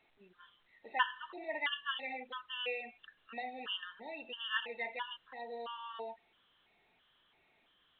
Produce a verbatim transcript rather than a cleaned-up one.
O sea, es una organización entonces más o menos, ¿no? Y que ya que ha estado